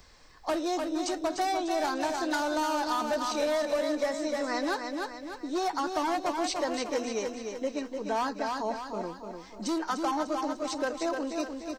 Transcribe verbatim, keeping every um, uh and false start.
और ये मुझे पता है ये राना सनाउल्लाह, आबिद शेर और इन जैसे जो है ना, ये आकाओं को खुश करने के लिए, लेकिन खुदा का खौफ करो। जिन आकाओं को तुम खुश करते हो उनकी